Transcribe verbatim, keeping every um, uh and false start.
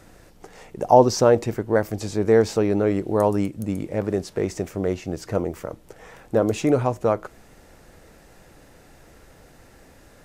All the scientific references are there, so you know you, where all the, the evidence-based information is coming from. Now, Machino Health dot com